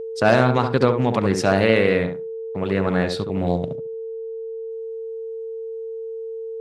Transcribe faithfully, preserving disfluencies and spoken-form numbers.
¿Sabes? Más que todo como aprendizaje, ¿cómo le llaman a eso? Como